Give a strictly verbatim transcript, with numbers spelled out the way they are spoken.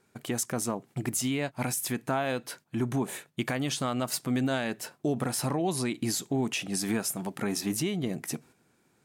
как я сказал, где расцветает любовь. И, конечно, она вспоминает образ розы из очень известного произведения, где